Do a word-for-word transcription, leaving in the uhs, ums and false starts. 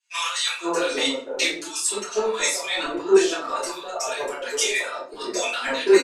ನೂರ ಎಂಬತ್ತರಲ್ಲಿ ಟಿಪ್ಪು ಸ್ವತಃ ಮೈಸೂರಿನ ಪ್ರಾದೇಶಿಕ ಅಧೀನದೊಳಪಟ್ಟ ಕೇರಿದ ಮತ್ತು ನಾಣ್ಯ